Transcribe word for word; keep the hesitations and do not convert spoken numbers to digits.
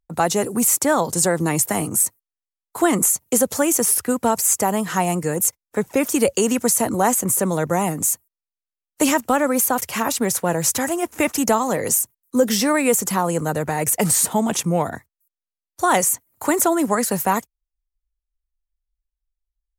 budget, we still deserve nice things. Quince is a place to scoop up stunning high-end goods for fifty to eighty percent less than similar brands. They have buttery soft cashmere sweaters starting at fifty dollars, luxurious Italian leather bags, and so much more. Plus, Quince only works with factories